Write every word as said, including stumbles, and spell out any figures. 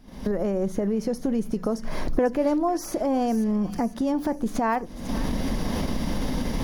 eh, servicios turísticos, pero queremos eh, aquí enfatizar